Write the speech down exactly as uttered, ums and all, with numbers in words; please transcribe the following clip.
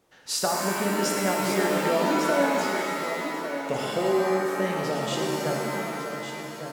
Stop looking at this thing out here and go, what's that? The whole thing is all shaken up.